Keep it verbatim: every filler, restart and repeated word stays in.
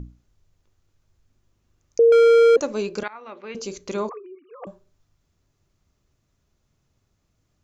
этого играла в этих трех